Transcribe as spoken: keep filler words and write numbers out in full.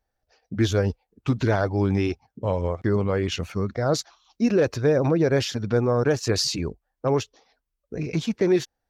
bizony tud drágulni a kőolaj és a földgáz, illetve a magyar esetben a recesszió. Na most egy hitem és